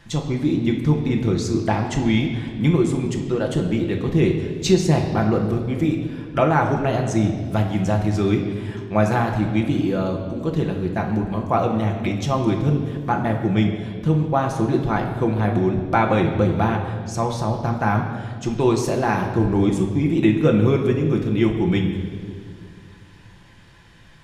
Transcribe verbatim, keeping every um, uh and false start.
cho quý vị những thông tin thời sự đáng chú ý, những nội dung chúng tôi đã chuẩn bị để có thể chia sẻ, bàn luận với quý vị. Đó là hôm nay ăn gì và nhìn ra thế giới. Ngoài ra thì quý vị uh, cũng có thể là gửi tặng một món quà âm nhạc đến cho người thân, bạn bè của mình thông qua số điện thoại không hai bốn ba bảy bảy ba sáu sáu tám tám. Chúng tôi sẽ là cầu nối giúp quý vị đến gần hơn với những người thân yêu của mình.